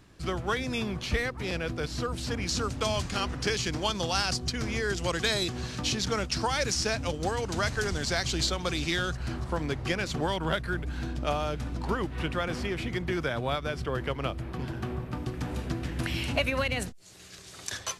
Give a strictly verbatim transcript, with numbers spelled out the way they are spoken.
The reigning champion at the Surf City Surf Dog competition, won the last two years. Well, today she's going to try to set a world record, and there's actually somebody here from the Guinness World Record uh, group to try to see if she can do that. We'll have that story coming up. If you witness